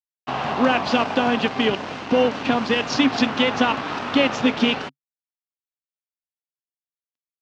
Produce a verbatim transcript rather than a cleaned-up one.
Wraps up Dangerfield. Ball comes out. Simpson gets up, gets the kick.